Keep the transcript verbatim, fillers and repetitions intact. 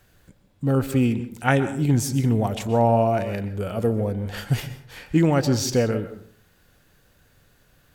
Murphy, I you can you can watch Raw and the other one. You can watch his stand-up